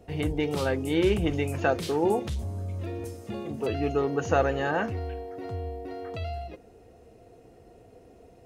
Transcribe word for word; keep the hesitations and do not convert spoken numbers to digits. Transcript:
heading lagi, heading satu untuk judul besarnya.